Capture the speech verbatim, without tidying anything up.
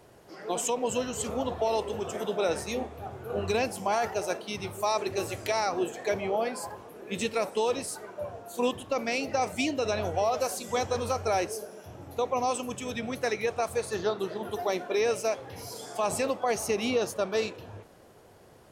Nós somos hoje o segundo polo automotivo do Brasil, com grandes marcas aqui de fábricas de carros, de caminhões e de tratores, fruto também da vinda da New Roda há cinquenta anos atrás. Então, para nós, é um motivo de muita alegria estar festejando junto com a empresa, fazendo parcerias também